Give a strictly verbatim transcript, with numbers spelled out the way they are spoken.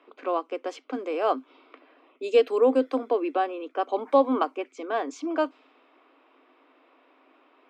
들어왔겠다 싶은데요. 이게 도로교통법 위반이니까 범법은 맞겠지만 심각